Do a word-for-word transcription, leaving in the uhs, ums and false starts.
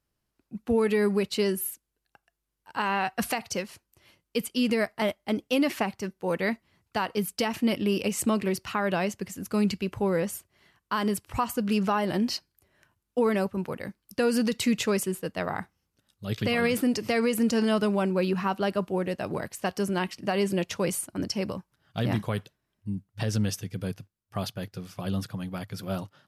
border which is uh, effective. It's either a, an ineffective border that is definitely a smuggler's paradise because it's going to be porous and is possibly violent, or an open border. Those are the two choices that there are. Likely there violent. isn't there isn't another one where you have like a border that works. That doesn't actually that isn't a choice on the table. I'd yeah. be quite pessimistic about the prospect of violence coming back as well.